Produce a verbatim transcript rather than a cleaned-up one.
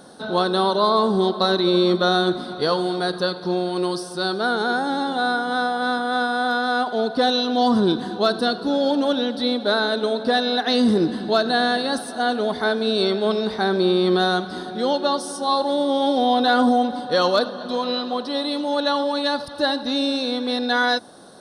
ونراه قريبا يوم تكون السماء كالمهل وتكون الجبال كالعهن ولا يسأل حميم حميما يبصرونهم يود المجرم لو يفتدي من عذاب